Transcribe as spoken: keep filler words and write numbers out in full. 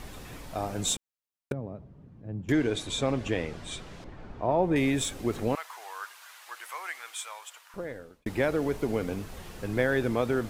uh, and Zealot, and Judas, the son of James. All these, with one accord, were devoting themselves to prayer, together with the women, and Mary, the mother of